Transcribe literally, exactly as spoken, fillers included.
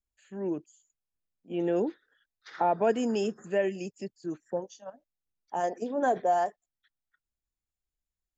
fruits. You know, our body needs very little to function. And even at that,